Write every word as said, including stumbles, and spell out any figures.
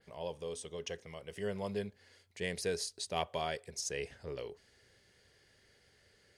and all of those. So go check them out. And if you're in London, James says stop by and say hello.